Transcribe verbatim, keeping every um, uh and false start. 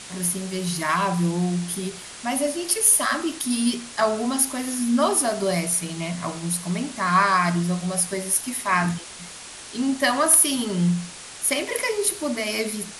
assim, invejável ou que mas a gente sabe que algumas coisas nos adoecem, né, alguns comentários, algumas coisas que fazem. Então, assim, sempre que a gente puder evitar